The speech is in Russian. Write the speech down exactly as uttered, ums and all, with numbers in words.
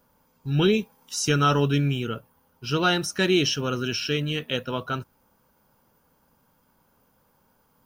Мы, все народы мира, желаем скорейшего разрешения этого конфликта.